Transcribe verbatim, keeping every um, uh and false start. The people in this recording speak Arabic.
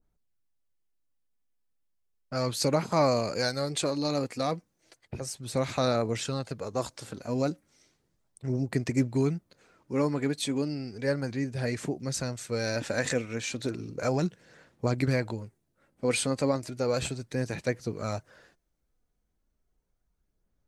أه بصراحة، يعني ان شاء الله لو اتلعب، حاسس بصراحة برشلونة تبقى ضغط في الاول وممكن تجيب جون. ولو ما جابتش جون ريال مدريد هيفوق مثلا في في اخر الشوط الاول وهتجيب هي جون. فبرشلونة طبعا تبدأ بقى الشوط التاني تحتاج تبقى